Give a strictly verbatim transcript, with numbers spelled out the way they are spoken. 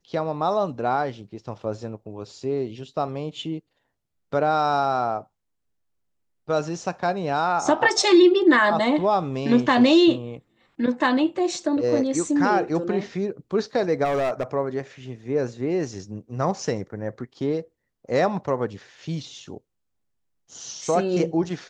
que é uma malandragem que estão fazendo com você, justamente para para às vezes sacanear Só a, para te eliminar, a né? tua Não tá mente, nem, assim. não tá nem testando É, eu, cara, eu conhecimento, né? prefiro. Por isso que é legal da, da prova de F G V, às vezes, n- não sempre, né? Porque é uma prova difícil, só que o Sim.